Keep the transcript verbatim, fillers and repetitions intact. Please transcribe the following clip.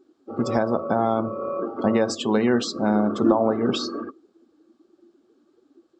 which has, um, I guess, two layers, uh, two down layers.